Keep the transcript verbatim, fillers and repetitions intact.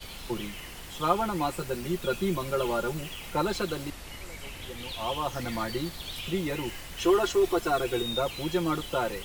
ಕೊಡಿ. ಶ್ರಾವಣ ಮಾಸದಲ್ಲಿ ಪ್ರತಿ ಮಂಗಳವಾರವೂ ಕಲಶದಲ್ಲಿ ಆವಾಹನ ಮಾಡಿ ಸ್ತ್ರೀಯರು ಷೋಡಶೋಪಚಾರಗಳಿಂದ ಪೂಜೆ ಮಾಡುತ್ತಾರೆ.